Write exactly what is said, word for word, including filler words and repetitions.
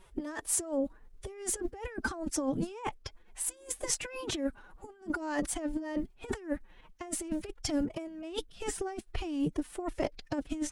Not so. There is a better counsel yet. Seize the stranger whom the gods have led hither as a victim, and make his life pay the forfeit of his